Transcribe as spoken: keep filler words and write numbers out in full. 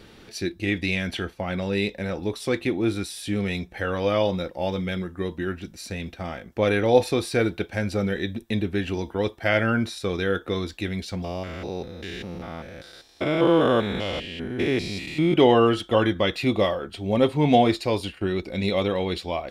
It gave the answer finally, and it looks like it was assuming parallel and that all the men would grow beards at the same time. But it also said it depends on their in individual growth patterns, so there it goes, giving some... Two doors guarded by two guards, one of whom always tells the truth and the other always lies.